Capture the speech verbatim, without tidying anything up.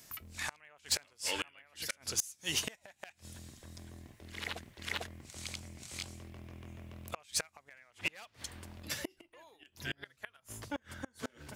How many electric centers? How many electric centers? Yeah! Electric center. I'm getting electric. Yep! Ooh! You're gonna Kenneth.